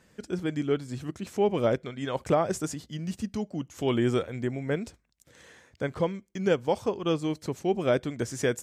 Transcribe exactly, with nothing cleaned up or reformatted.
ist, wenn die Leute sich wirklich vorbereiten und ihnen auch klar ist, dass ich ihnen nicht die Doku vorlese in dem Moment, dann kommen in der Woche oder so zur Vorbereitung, das ist ja jetzt